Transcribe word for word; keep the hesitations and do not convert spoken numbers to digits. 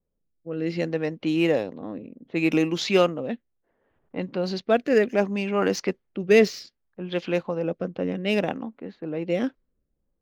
Como le decían de mentira, ¿no? Y seguir la ilusión, ¿no ve? Entonces, parte del Black Mirror es que tú ves el reflejo de la pantalla negra, ¿no? Que es la idea.